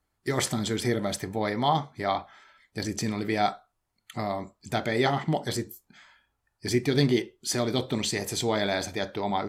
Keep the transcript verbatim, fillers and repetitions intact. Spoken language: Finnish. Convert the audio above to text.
jostain syystä hirveästi voimaa, ja, ja sitten siinä oli vielä uh, tämä Peija-hahmo, ja sitten ja sit jotenkin se oli tottunut siihen, että se suojelee sitä tiettyä omaa